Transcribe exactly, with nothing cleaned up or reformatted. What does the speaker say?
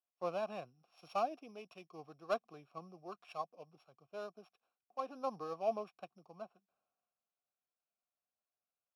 For that end, society may take over directly from the workshop of the psychotherapist quite a number of almost technical methods.